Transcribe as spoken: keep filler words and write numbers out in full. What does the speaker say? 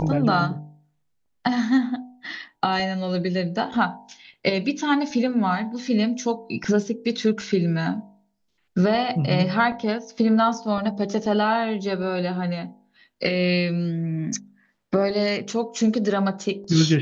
Ben de da. onu. Aynen olabilirdi. Ha, e, bir tane film var. Bu film çok klasik bir Türk filmi ve Hı e, hı. herkes filmden sonra peçetelerce böyle hani e, böyle çok çünkü dramatik.